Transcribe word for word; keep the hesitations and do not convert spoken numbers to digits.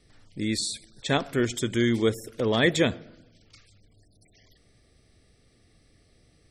these chapters to do with Elijah.